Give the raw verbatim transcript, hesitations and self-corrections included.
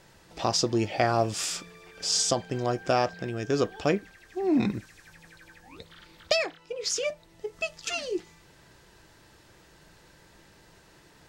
possibly have something like that. Anyway, there's a pipe. Hmm. There! Can you see it? A big tree!